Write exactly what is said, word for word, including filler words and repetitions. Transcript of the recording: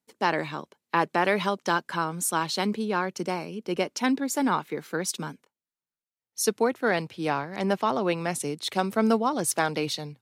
BetterHelp at betterhelp.com slash NPR today to get ten percent off your first month. Support for N P R and the following message come from the Wallace Foundation,